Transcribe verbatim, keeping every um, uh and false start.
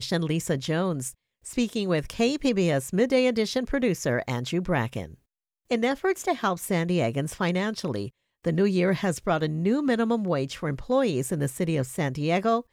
and Lisa Jones, speaking with K P B S Midday Edition producer Andrew Bracken. In efforts to help San Diegans financially, the new year has brought a new minimum wage for employees in the city of San Diego